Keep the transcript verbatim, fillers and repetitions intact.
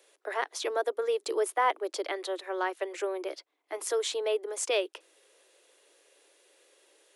Perhaps your mother believed it was that which had entered her life and ruined it, and so she made the mistake.